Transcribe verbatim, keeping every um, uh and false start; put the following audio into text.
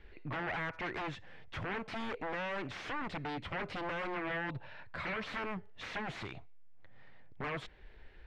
go after is twenty-nine, soon to be twenty-nine-year-old Carson Soucy. Now,